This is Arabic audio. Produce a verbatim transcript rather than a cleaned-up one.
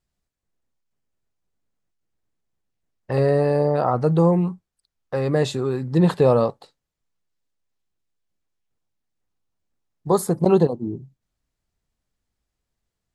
آه عددهم. آه ماشي، اديني اختيارات. بص، اتنين وتلاتين.